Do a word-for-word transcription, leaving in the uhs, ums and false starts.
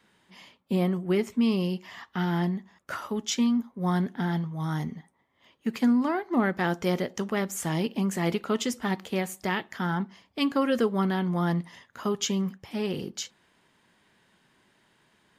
in with me on Coaching One-on-One. You can learn more about that at the website, anxiety coaches podcast dot com, and go to the one-on-one coaching page.